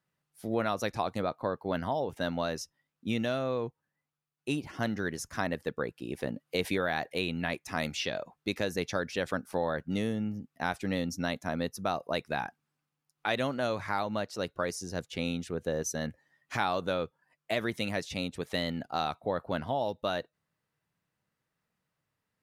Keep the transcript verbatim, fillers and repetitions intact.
for when I was like talking about Corcoran Hall with them was, you know, eight hundred is kind of the break even if you're at a nighttime show, because they charge different for noon, afternoons, nighttime. It's about like that. I don't know how much like prices have changed with this and how the everything has changed within uh, Corcoran Hall, but